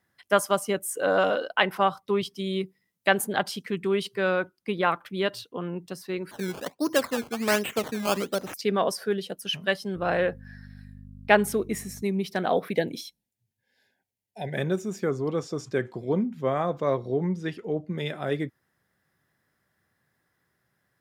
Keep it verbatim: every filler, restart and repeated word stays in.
das, was jetzt, äh, einfach durch die ganzen Artikel durchge gejagt wird. Und deswegen finde ich auch gut, dass wir uns noch mal entschlossen haben, über das Thema ausführlicher zu sprechen, weil ganz so ist es nämlich dann auch wieder nicht. Am Ende ist es ja so, dass das der Grund war, warum sich OpenAI ge